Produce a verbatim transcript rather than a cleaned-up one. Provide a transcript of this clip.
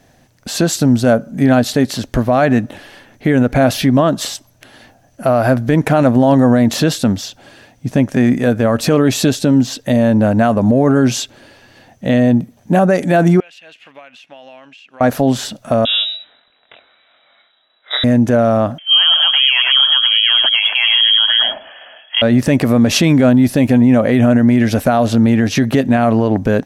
systems that the United States has provided here in the past few months uh, have been kind of longer range systems. You think the uh, the artillery systems and uh, now the mortars, and now they now the U S has provided small arms rifles, uh, and uh, uh, you think of a machine gun, you think in you know eight hundred meters, a thousand meters, you're getting out a little bit.